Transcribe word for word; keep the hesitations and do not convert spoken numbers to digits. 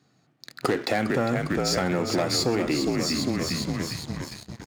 Cryptantha cyanoblastoides.